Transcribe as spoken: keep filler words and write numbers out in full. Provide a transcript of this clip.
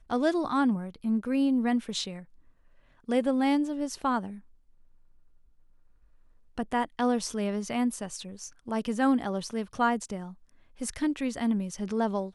A little onward, in green Renfrewshire, lay the lands of his father. But that Ellerslie of his ancestors, like his own Ellerslie of Clydesdale, his country's enemies had levelled